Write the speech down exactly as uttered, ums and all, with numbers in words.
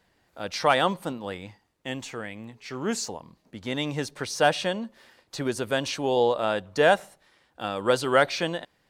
uh, triumphantly entering Jerusalem, beginning his procession to his eventual uh, death, uh, resurrection,